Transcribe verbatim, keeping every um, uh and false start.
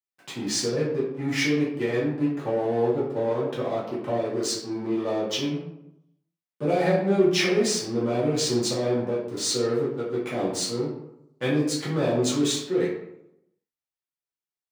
He said that you should again be called upon to occupy this gloomy lodging, but I have no choice in the matter, since I am but the servant of the council, and its commands were strict.